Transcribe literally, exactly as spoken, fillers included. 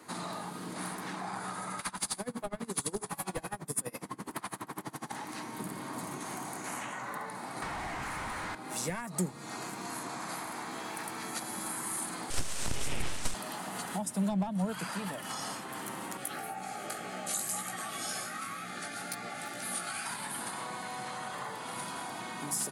Schreiben wir mal so in die Hand dove. Viado! Nossa, tem um gambá morto aqui, velho. Nossa,